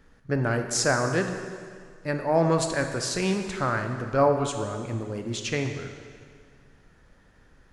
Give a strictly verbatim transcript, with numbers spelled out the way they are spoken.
Midnight sounded, and almost at the same time the bell was rung in the lady's chamber.